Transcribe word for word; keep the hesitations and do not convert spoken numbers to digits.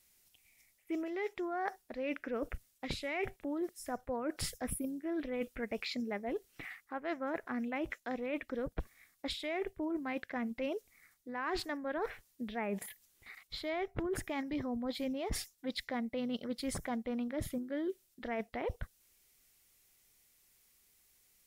Similar to a RAID group, a shared pool supports a single RAID protection level. However, unlike a RAID group, a shared pool might contain large number of drives. Shared pools can be homogeneous, which containing which is containing a single drive type.